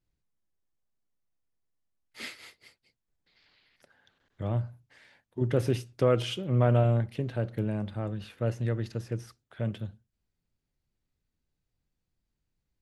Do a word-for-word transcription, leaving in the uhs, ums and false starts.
Ja, gut, dass ich Deutsch in meiner Kindheit gelernt habe. Ich weiß nicht, ob ich das jetzt könnte.